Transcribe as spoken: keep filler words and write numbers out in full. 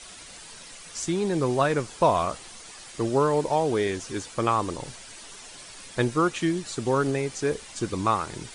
Seen in the light of thought, the world always is phenomenal, and virtue subordinates it to the mind.